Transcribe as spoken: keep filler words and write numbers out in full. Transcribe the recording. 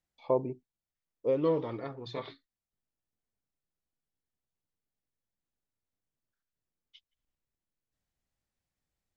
صحابي. آه، نقعد على القهوة، صح.